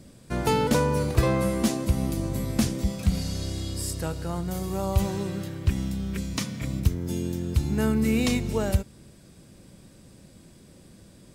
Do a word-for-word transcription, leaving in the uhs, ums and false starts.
Stuck on the road, no need worry.